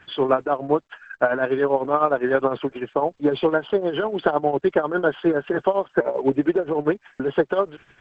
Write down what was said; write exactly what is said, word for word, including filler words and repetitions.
sur la Darmoute, à la rivière Ornard, la rivière d'Anseau-Griffon. Il y a sur la Saint-Jean où ça a monté quand même assez, assez fort au début de la journée. Le secteur du